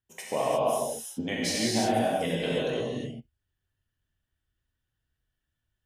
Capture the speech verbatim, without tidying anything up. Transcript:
twelve. Next you have inability.